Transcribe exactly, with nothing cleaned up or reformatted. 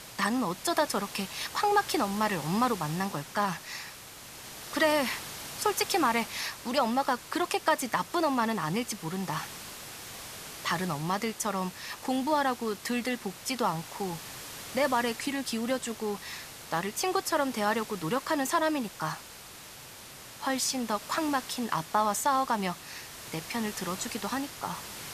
나는 어쩌다 저렇게 확 막힌 엄마를 엄마로 만난 걸까? 그래, 솔직히 말해 우리 엄마가 그렇게까지 나쁜 엄마는 아닐지 모른다. 다른 엄마들처럼 공부하라고 들들 볶지도 않고 내 말에 귀를 기울여주고 나를 친구처럼 대하려고 노력하는 사람이니까. 훨씬 더 콱 막힌 아빠와 싸워가며 내 편을 들어주기도 하니까.